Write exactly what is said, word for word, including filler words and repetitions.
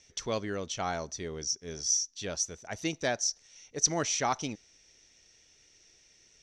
twelve-year-old child too is is just the. Th- I think that's it's more shocking.